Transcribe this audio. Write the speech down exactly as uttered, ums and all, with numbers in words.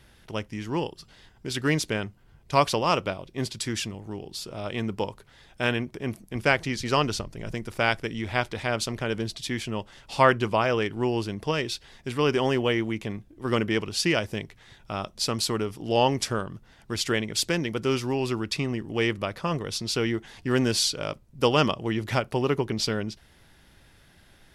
like these rules. Mister Greenspan talks a lot about institutional rules uh, in the book. And in, in, in fact, he's, he's onto something. I think the fact that you have to have some kind of institutional, hard-to-violate rules in place is really the only way we can, we're going to be able to see, I think, uh, some sort of long-term restraining of spending. But those rules are routinely waived by Congress. And so you, you're in this uh, dilemma where you've got political concerns